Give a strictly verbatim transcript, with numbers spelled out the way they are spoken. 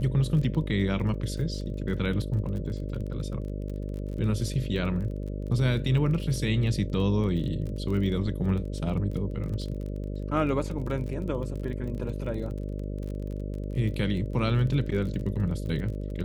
Yo conozco un tipo que arma P Cs y que te trae los componentes y tal, te las arma. Pero no sé si fiarme. O sea, tiene buenas reseñas y todo y sube videos de cómo las arma y todo, pero no sé. Ah, ¿lo vas a comprar en tienda o vas a pedir que alguien te las traiga? Eh, que alguien, probablemente le pida al tipo que me las traiga, porque